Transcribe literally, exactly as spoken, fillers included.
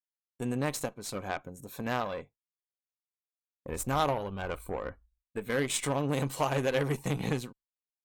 Then the next episode happens, the finale. And it's not all a metaphor. They very strongly imply that everything is